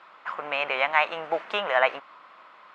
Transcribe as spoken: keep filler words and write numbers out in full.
คุณเมย์เดี๋ยวยังไงอิงบุ๊กกิ้งหรืออะไรอิง